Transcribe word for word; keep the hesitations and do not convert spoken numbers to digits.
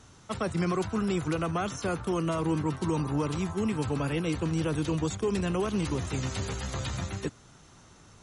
Afadimy amby roapolo ny volana marsa taona roa amby roapolo amby roa arivo ny vaovao maraina eto amin'ny Radio Don Bosco minanao ary ny lohateny.